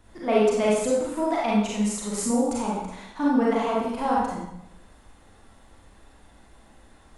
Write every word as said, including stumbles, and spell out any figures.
Later they stood before the entrance to a small tent hung with a heavy curtain.